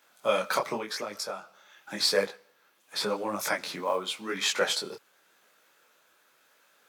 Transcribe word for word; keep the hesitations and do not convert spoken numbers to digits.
uh, a couple of weeks later, and he said, he said, I want to thank you. I was really stressed at the